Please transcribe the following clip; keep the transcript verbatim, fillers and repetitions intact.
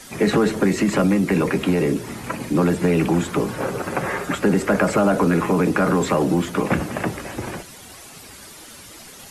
Eso es precisamente lo que quieren. No les dé el gusto. Usted está casada con el joven Carlos Augusto.